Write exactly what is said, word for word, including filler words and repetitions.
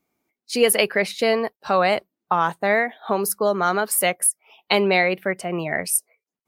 She is a Christian poet, author, homeschool mom of six, and married for ten years.